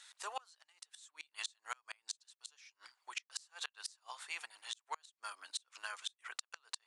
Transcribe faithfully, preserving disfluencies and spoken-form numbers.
There was a native sweetness in Romaine's disposition which asserted itself even in his worst moments of nervous irritability.